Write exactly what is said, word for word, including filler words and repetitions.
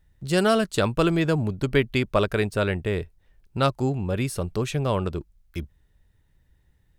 జనాల చెంపలమీద ముద్దు పెట్టి పలకరించాలంటే నాకు మరీ సంతోషంగా ఉండదు.